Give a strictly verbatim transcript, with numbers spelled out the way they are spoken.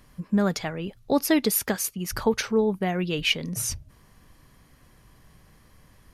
military also discuss these cultural variations.